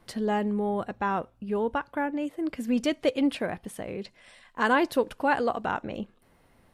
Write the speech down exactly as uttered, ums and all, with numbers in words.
to learn more about your background, Nathan, because we did the intro episode and I talked quite a lot about me.